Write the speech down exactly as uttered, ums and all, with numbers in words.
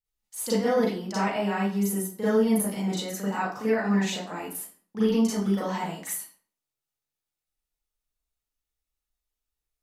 Stability dot A I uses billions of images without clear ownership rights, leading to legal headaches.